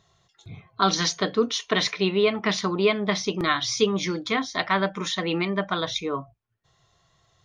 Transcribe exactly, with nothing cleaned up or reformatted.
Els estatuts prescrivien que s'haurien d'assignar cinc jutges a cada procediment d'apel·lació.